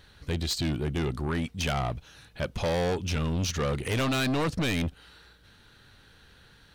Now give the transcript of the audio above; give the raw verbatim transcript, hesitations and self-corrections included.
They just do they do a great job at Paul Jones Drug, eight oh nine North Main.